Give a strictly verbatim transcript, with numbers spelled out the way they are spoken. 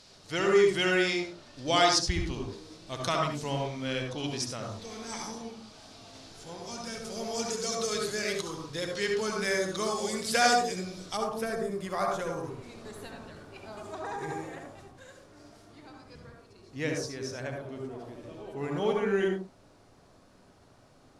Very, very wise people are coming from uh, Kurdistan. From all, the, from all the doctors, it's very good. The people they go inside and outside in Givat Shaul. Yes, yes, I have a good reputation. For an ordinary